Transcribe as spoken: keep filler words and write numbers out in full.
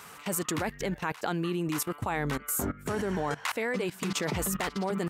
has a direct impact on meeting these requirements. Furthermore, Faraday Future has spent more than